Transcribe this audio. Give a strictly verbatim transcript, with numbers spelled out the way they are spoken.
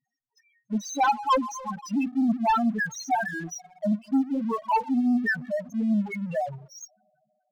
The scaffolds were taking down their shutters, and people were opening their bedroom windows.